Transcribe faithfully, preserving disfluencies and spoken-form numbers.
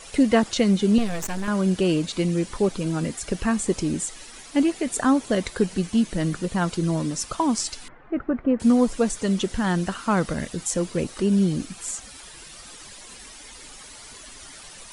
Two Dutch engineers are now engaged in reporting on its capacities, and if its outlet could be deepened without enormous cost, it would give northwestern Japan the harbor it so greatly needs.